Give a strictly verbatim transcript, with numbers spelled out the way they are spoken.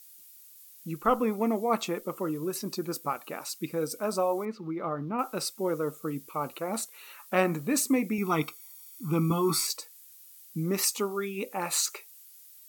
You probably want to watch it before you listen to this podcast, because as always, we are not a spoiler-free podcast, and this may be like the most mystery-esque